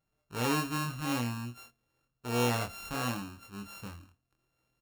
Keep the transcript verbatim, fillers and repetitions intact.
raising hands or a friend who sings.